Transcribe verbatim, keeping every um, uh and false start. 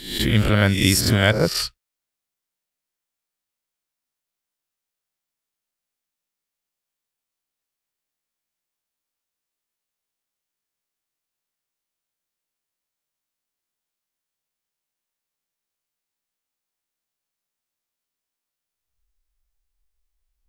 to implement these two methods.